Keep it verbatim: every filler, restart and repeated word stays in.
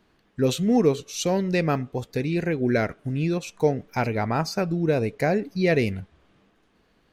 Los muros son de mampostería irregular unidos con argamasa dura de cal y arena.